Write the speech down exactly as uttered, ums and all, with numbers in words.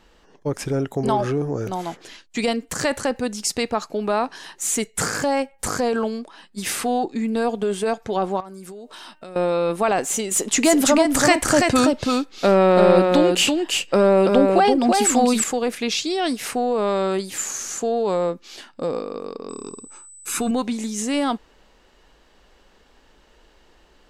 Je crois que c'est là le combo non, de jeu. Ouais. Non, non. Tu gagnes très très peu d'X P par combat. C'est très très long. Il faut une heure, deux heures pour avoir un niveau. Euh, voilà, c'est, c'est, tu gagnes c'est, vraiment tu gagnes très très, très, très peu. peu. Euh, donc donc euh, donc ouais, donc, donc ouais, il faut donc, il faut réfléchir. Il faut euh, il faut euh, euh, faut mobiliser un